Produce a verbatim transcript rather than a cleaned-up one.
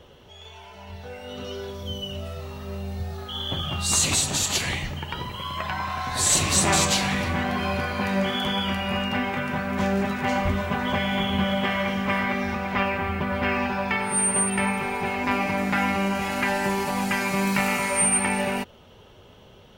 Season Stream. Season Stream.